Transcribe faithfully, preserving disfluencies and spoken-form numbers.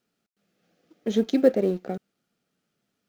Жуки-батарейка